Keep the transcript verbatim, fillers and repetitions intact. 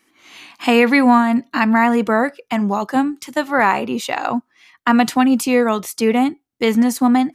Hey everyone, I'm Riley Burke and welcome to The Variety Show. I'm a twenty-two-year-old student, businesswoman,